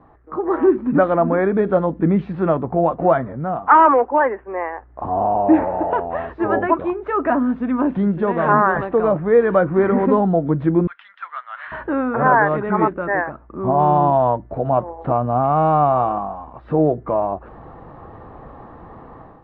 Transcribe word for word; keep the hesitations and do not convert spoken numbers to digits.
困るんです。だからもうエレベーター乗って密室になると怖怖いねんな。ああ、もう怖いですね。ああ。で、また緊張感走りますね。緊張感。人が増えれば増えるほど、もう自分の緊張感がね。うん、エレベーターとか。ああ、困ったな。そうか。